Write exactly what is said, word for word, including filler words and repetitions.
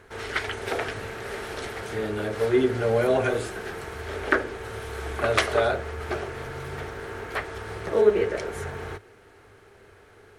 And I believe Noel has has that. Olivia does.